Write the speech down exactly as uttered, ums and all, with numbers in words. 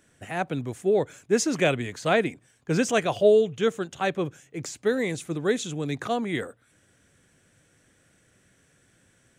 happened before. This has got to be exciting because it's like a whole different type of experience for the racers when they come here.